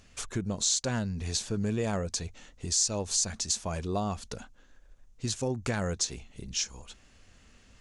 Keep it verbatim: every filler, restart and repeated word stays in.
could not stand his familiarity, his self-satisfied laughter, his vulgarity, in short.